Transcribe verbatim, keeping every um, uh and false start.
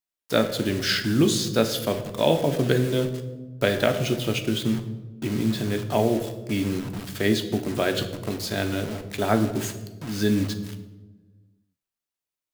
da zu dem Schluss, dass Verbraucherverbände bei Datenschutzverstößen im Internet auch gegen Facebook und weitere Konzerne klagebefugt sind.